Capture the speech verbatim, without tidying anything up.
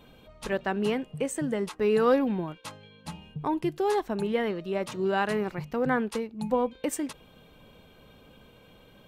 pero también es el del peor humor. Aunque toda la familia debería ayudar en el restaurante, Bob es el